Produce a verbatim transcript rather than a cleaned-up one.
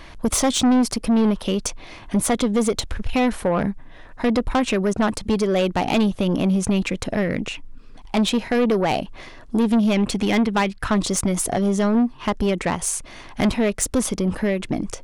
With such news to communicate, and such a visit to prepare for, her departure was not to be delayed by anything in his nature to urge, and she hurried away, leaving him to the undivided consciousness of his own happy address, and her explicit encouragement.